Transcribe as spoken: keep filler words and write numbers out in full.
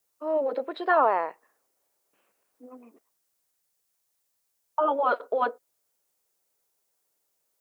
哦，我都不知道哎。嗯。哦，我我